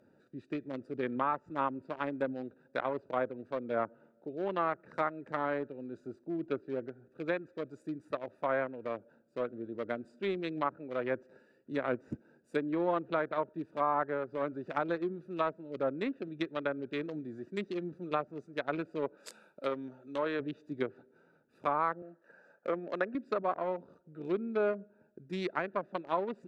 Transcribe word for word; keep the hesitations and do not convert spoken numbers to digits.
Wie steht man zu den Maßnahmen zur Eindämmung der Ausbreitung von der Corona-Krankheit? Und ist es gut, dass wir Präsenzgottesdienste auch feiern oder sollten wir lieber ganz Streaming machen? Oder jetzt ihr als Senioren vielleicht auch die Frage, sollen sich alle impfen lassen oder nicht? Und wie geht man dann mit denen um, die sich nicht impfen lassen? Das sind ja alles so ähm, neue, wichtige Fragen. Ähm, und dann gibt es aber auch Gründe, die einfach von außen